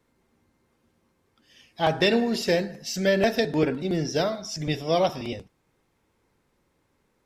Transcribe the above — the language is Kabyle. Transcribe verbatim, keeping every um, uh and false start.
Ɛeddan wussan, ssmanat, ayyuren, imenza segmi teḍra tedyant.